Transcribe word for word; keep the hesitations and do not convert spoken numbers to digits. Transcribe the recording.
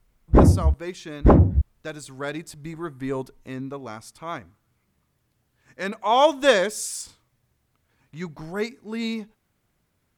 the salvation that is ready to be revealed in the last time. In all this, you greatly